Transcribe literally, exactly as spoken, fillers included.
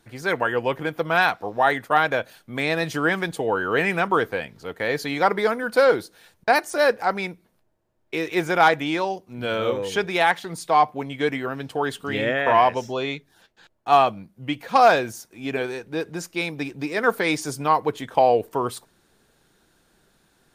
Like you said, while you're looking at the map or while you're trying to manage your inventory or any number of things, okay? So you got to be on your toes. That said, I mean, is, is it ideal? No. no. Should the action stop when you go to your inventory screen? Yes. Probably. Um, because, you know, th th this game, the, the interface is not what you call first